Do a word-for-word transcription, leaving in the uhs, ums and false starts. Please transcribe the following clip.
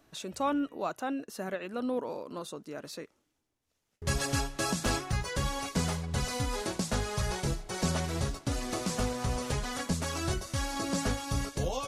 Washington waa tan Sahre Ciidla Nuur oo noo soo diyaarisay.